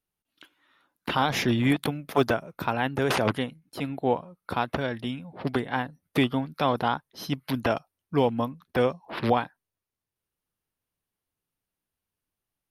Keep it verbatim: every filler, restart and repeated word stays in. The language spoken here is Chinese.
它始于东部的卡兰德小镇，经过卡特琳湖北岸，最终到达西部的洛蒙德湖岸。